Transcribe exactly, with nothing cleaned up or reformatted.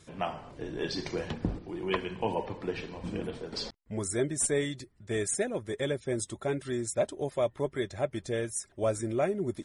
Now, as it were, we have an overpopulation of elephants. Muzembe said the sale of the elephants to countries that offer appropriate habitats was in line with the